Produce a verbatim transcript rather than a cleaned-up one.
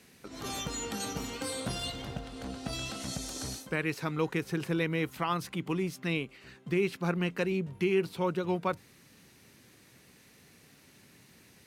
Paris हमलों के सिलसिले में फ्रांस की पुलिस ने देश भर में करीब डेढ़ सौ जगहों पर